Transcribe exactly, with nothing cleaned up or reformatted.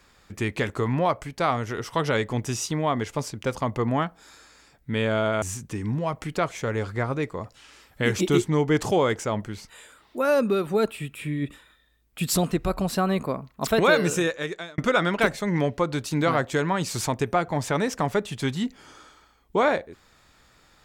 C'était quelques mois plus tard. Je, je crois que j'avais compté six mois, mais je pense que c'est peut-être un peu moins. Mais euh, c'était des mois plus tard que je suis allé regarder, quoi. Et, et je te et, snobais trop avec ça, en plus. Ouais, bah, ouais, tu, tu, tu te sentais pas concerné, quoi. En fait, ouais, euh... mais c'est un peu la même réaction que mon pote de Tinder ouais. actuellement. Il se sentait pas concerné, parce qu'en fait, tu te dis... Ouais...